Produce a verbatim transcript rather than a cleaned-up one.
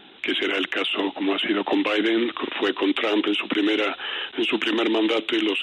que será el caso como ha sido con Biden, fue con Trump en su primera en su primer mandato y los